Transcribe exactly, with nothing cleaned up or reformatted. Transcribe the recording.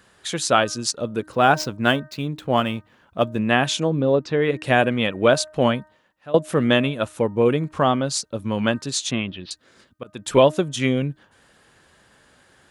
exercises of the class of nineteen twenty of the National Military Academy at West Point held for many a foreboding promise of momentous changes, but the twelfth of June